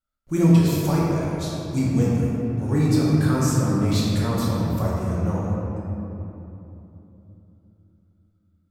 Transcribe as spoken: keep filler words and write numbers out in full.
We don't just fight battles, we win them. Marines are the constant our nation counts on to fight the unknown.